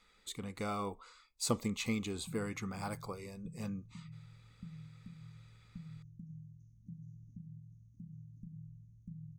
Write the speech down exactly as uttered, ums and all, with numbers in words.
is going to go, something changes very dramatically. And, and